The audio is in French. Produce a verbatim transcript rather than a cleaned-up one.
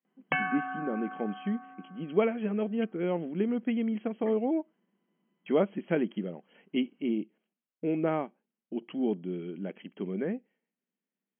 qui dessinent un écran dessus et qui disent « Voilà, j'ai un ordinateur, vous voulez me payer mille cinq cents euros ?» Tu vois, c'est ça l'équivalent. Et, et on a autour de la crypto-monnaie